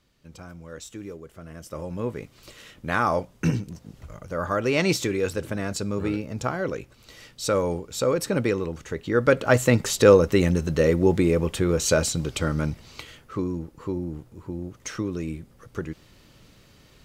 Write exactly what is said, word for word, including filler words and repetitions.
in time where a studio would finance the whole movie. Now, there are hardly any studios that finance a movie right. entirely. So, so it's going to be a little trickier, but I think still at the end of the day, we'll be able to assess and determine who, who, who truly produced.